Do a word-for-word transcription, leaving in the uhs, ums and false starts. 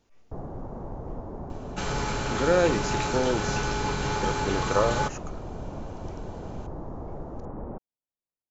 Гравити Фолз, короткометражка.